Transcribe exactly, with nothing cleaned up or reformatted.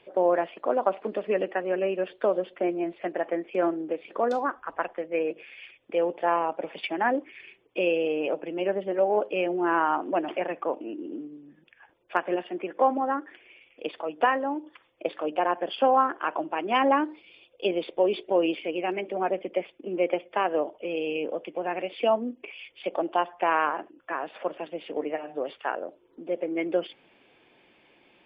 Por a psicóloga, os puntos Violeta de Oleiros todos teñen sempre atención de psicóloga, aparte de, de outra profesional. Eh, o primeiro, desde logo, é unha, bueno, é reco... facela sentir cómoda, escoitalo, escoitar a persoa, acompañala, e despois, pois, seguidamente, unha vez detectado eh, o tipo de agresión, se contacta cas forzas de seguridade do Estado, dependendo